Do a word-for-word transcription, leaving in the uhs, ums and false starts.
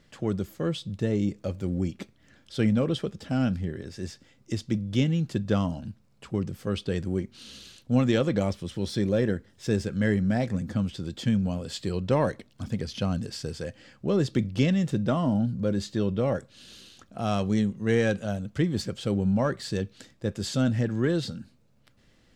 toward the first day of the week. So you notice what the time here is. It's, it's beginning to dawn toward the first day of the week. One of the other Gospels we'll see later says that Mary Magdalene comes to the tomb while it's still dark. I think it's John that says that. Well, it's beginning to dawn, but it's still dark. Uh, we read uh, in the previous episode when Mark said that the sun had risen.